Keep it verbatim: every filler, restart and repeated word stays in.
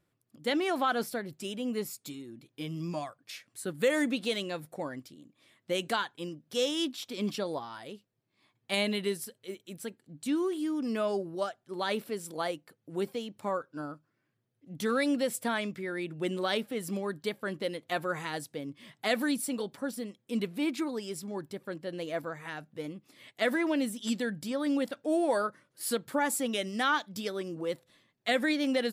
Demi Lovato started dating this dude in March, so very beginning of quarantine. They got engaged in July, and it is, it's like, do you know what life is like with a partner during this time period when life is more different than it ever has been? Every single person individually is more different than they ever have been. Everyone is either dealing with or suppressing and not dealing with everything that is